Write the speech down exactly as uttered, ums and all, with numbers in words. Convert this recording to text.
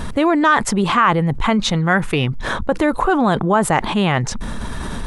They were not to be had in the pension Murphy, but their equivalent was at hand.